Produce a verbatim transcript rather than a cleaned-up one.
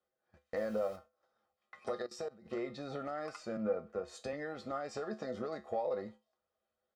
And uh, like I said, the gauges are nice and the, the stinger's nice. Everything's really quality.